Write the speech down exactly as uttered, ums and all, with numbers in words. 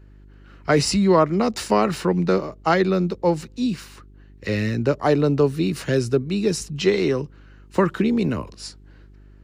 I see you are not far from the island of If, and the island of If has the biggest jail for criminals.